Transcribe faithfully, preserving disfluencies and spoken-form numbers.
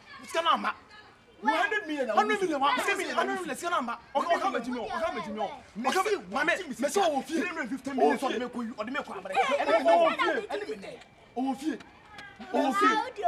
Scanamba. one hundred million. one hundred million. one hundred million. one hundred million. Scanamba. Okay, come with me. Come with me. Messi, Mame, Messi, oh, three hundred fifty million. So they make you, or they make you. And oh, oh, oh,